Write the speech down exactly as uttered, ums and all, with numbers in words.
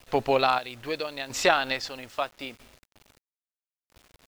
popolari. Due donne anziane sono infatti